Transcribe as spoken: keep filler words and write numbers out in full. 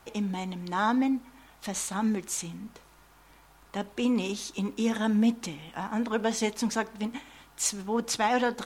in meinem Namen versammelt sind, da bin ich in ihrer Mitte. Eine andere Übersetzung sagt, wenn wo zwei oder